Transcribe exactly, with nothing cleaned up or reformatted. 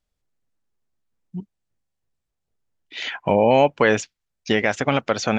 Oh, pues llegaste con la persona